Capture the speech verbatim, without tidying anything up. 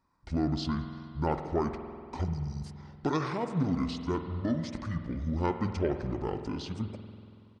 Diplomacy, not quite come. But I have noticed that most people who have been talking about this, even